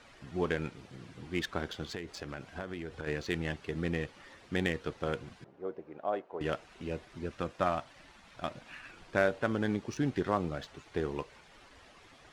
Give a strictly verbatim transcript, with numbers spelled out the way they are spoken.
vuoden viisi kahdeksan seitsemän häviötä ja sen jälkeen menee, menee tota, joitakin aikoja. Ja, ja tota, tämä tämmöinen niin kuin syntirangaistus